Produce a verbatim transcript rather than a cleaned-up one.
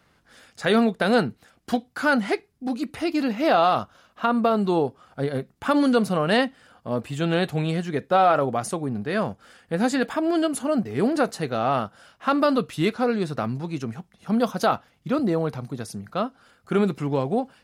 자유한국당은 북한 핵무기 폐기를 해야 한반도 아니, 아니, 판문점 선언에 어, 비준을 동의해주겠다라고 맞서고 있는데요. 사실 판문점 선언 내용 자체가 한반도 비핵화를 위해서 남북이 좀 협, 협력하자 이런 내용을 담고 있지 않습니까? 그럼에도 불구하고